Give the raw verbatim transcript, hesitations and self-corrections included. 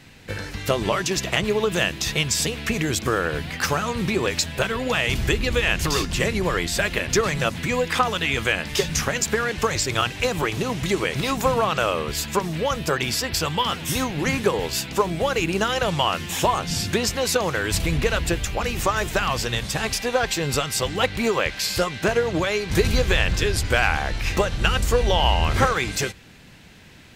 The largest annual event in Saint Petersburg, Crown Buick's Better Way Big Event through January second during the Buick Holiday Event. Get transparent pricing on every new Buick, new Veranos from one hundred thirty-six dollars a month, new Regals from one hundred eighty-nine dollars a month. Plus, business owners can get up to twenty-five thousand dollars in tax deductions on select Buicks. The Better Way Big Event is back, but not for long. Hurry to